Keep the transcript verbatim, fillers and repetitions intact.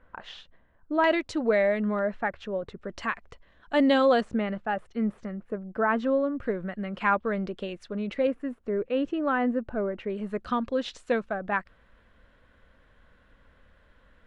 lighter to wear and more effectual to protect, a no less manifest instance of gradual improvement than Cowper indicates when he traces through eighty lines of poetry his accomplished sofa back.